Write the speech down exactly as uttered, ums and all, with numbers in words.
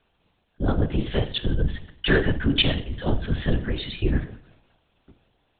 Some of these festivals during the Puja is also celebrated here.